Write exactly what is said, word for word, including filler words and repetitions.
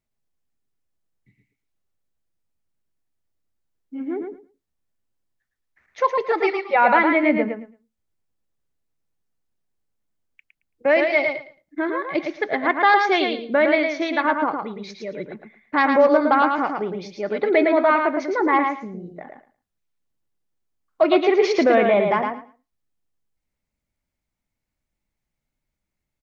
Hı hı. Çok bir tadı yok ya. Ben denedim. Böyle hı hı, ekstra, hatta şey böyle şey daha tatlıymış diye duydum. Pembe olan daha tatlıymış diye duydum. Benim oda arkadaşım da Mersinliydi. O getirmişti böyle evden.